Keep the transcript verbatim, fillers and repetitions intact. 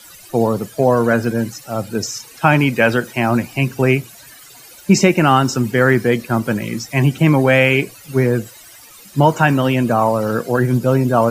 for the poor residents of this tiny desert town, Hinckley. He's taken on some very big companies, and he came away with multi-million dollar or even billion dollar